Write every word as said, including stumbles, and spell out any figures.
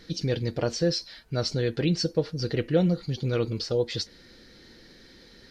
мирный процесс на основе принципов, закрепленных международным сообществом.